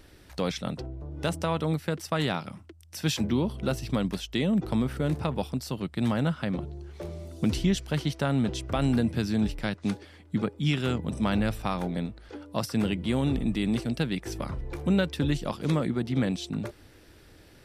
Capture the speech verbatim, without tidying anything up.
Deutschland. Das dauert ungefähr zwei Jahre. Zwischendurch lasse ich meinen Bus stehen und komme für ein paar Wochen zurück in meine Heimat. Und hier spreche ich dann mit spannenden Persönlichkeiten über ihre und meine Erfahrungen aus den Regionen, in denen ich unterwegs war. Und natürlich auch immer über die Menschen.